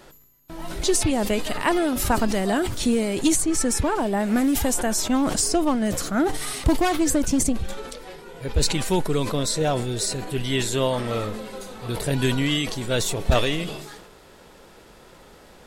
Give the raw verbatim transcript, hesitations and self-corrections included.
Je suis avec Alain Fardella qui est ici ce soir à la manifestation Sauvons le train. Pourquoi vous êtes ici? Parce qu'il faut que l'on conserve cette liaison de train de nuit qui va sur Paris.